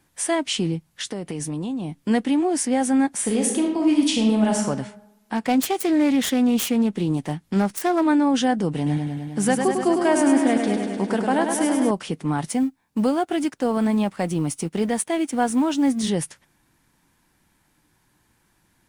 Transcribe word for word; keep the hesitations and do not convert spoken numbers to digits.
сообщили, что это изменение напрямую связано с резким увеличением расходов. Окончательное решение еще не принято, но в целом оно уже одобрено. Закупка указанных ракет у корпорации Lockheed Martin была продиктована необходимостью предоставить возможность жеств